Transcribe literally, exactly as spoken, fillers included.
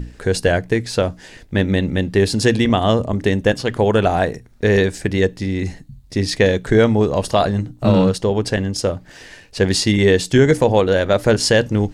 køre stærkt, ikke? Så, men, men, men det er sådan set lige meget, om det er en dansk rekord eller ej, øh, fordi at de, de skal køre mod Australien og mm. Storbritannien, så, så jeg vil sige, styrkeforholdet er i hvert fald sat nu.